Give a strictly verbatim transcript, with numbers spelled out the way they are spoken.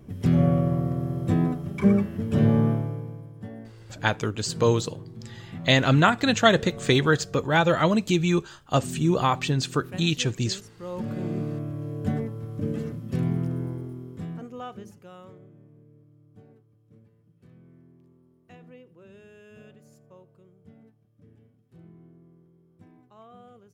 at their disposal. And I'm not going to try to pick favorites, but rather I want to give you a few options for each of these. And love is gone. Every word is spoken. All is